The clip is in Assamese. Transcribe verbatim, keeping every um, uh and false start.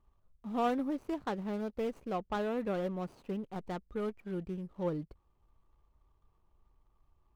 হৰ্ণ হৈছে সাধাৰণতে স্লপাৰৰ দৰে মসৃণ এটা প্ৰ'ট্ৰুডিং হোল্ড।